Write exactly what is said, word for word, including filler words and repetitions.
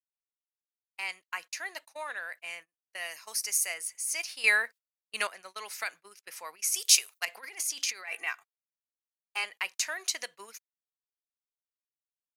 And I turn the corner, and the hostess says, "Sit here, you know, in the little front booth before we seat you. Like, we're going to seat you right now." And I turn to the booth